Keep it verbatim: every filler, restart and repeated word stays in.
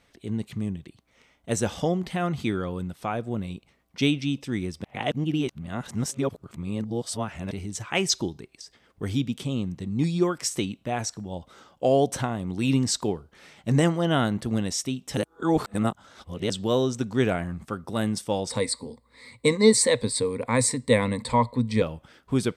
in the community. As a hometown hero in the five one eight, J G three has been to his high school days, where he became the New York State basketball all-time leading scorer, and then went on to win a state title as well as the gridiron for Glens Falls High School. In this episode, I sit down and talk with Joe, who is a